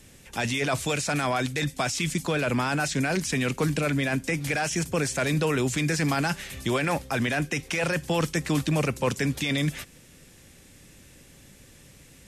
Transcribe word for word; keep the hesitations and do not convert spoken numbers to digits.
allí de la Fuerza Naval del Pacífico de la Armada Nacional. Señor contraalmirante, gracias por estar en W Fin de Semana. Y bueno, almirante, ¿qué reporte, qué último reporte tienen